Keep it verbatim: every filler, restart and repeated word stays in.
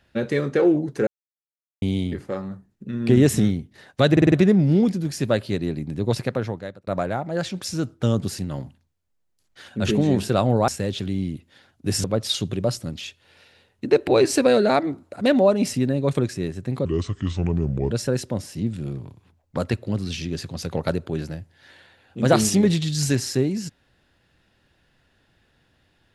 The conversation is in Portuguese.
Né? Tem até o Ultra que E, fala. que aí, Uhum. assim, vai de- depender muito do que você vai querer ali, entendeu? Qual você quer pra jogar e pra trabalhar, mas acho que não precisa tanto assim, não. Acho que um, Entendi. sei lá, um Ryzen sete ali, desses vai te suprir bastante. E depois você vai olhar a memória em si, né? Igual eu falei com você, você tem que olhar Essa questão da memória. se ela é expansível, bater quantos gigas você consegue colocar depois, né? Mas acima Entendi. de dezesseis